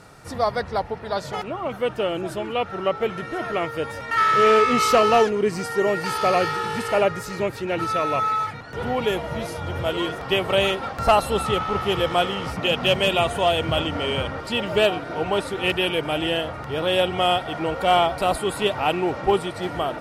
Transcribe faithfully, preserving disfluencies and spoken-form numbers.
Avec la population. Non, en fait, nous sommes là pour l'appel du peuple, en fait. Et Inch'Allah, nous résisterons jusqu'à la, jusqu'à la décision finale, Inch'Allah. Tous les fils du Mali devraient s'associer pour que le Mali de demain là soit un Mali meilleur. S'ils veulent au moins aider les Maliens, et réellement, ils n'ont qu'à s'associer à nous positivement.